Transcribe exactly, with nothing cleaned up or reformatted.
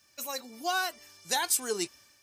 I was like, what? That's really